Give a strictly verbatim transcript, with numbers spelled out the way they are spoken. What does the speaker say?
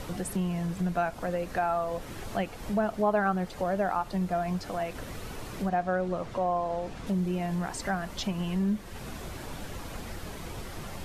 the scenes in the book where they go, like, wh- while they're on their tour, they're often going to, like, whatever local Indian restaurant chain